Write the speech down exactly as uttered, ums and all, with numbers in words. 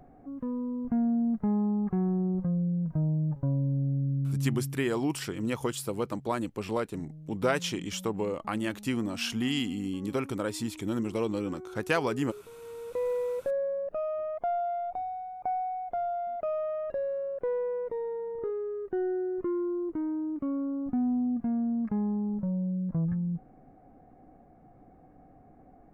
Идти быстрее лучше, и мне хочется в этом плане пожелать им удачи, и чтобы они активно шли, и не только на российский, но и на международный рынок. Хотя Владимир...